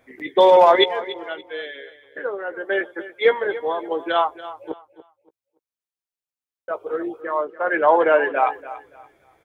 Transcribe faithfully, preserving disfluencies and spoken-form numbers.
y todo va bien, durante, durante el mes de septiembre podamos ya la provincia avanzar en la obra de la